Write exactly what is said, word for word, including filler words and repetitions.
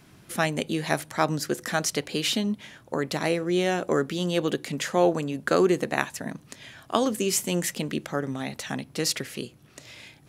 Find that you have problems with constipation or diarrhea or being able to control when you go to the bathroom. All of these things can be part of myotonic dystrophy.